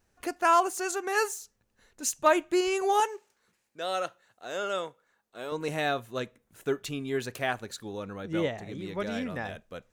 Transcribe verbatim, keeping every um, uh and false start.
Catholicism is, despite being one? No, no, I don't know. I only have like thirteen years of Catholic school under my belt yeah, to give me a guide on know? that. But